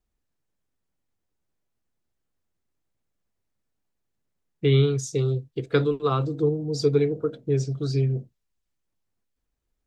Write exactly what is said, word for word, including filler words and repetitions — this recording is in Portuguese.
Sim, sim. E fica do lado do Museu da Língua Portuguesa, inclusive.